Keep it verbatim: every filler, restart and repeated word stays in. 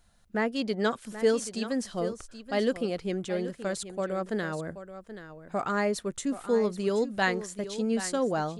Maggie did not fulfill Stephen's hope by looking at him during the first quarter of an hour. Her eyes were too full of the old banks that she knew so well,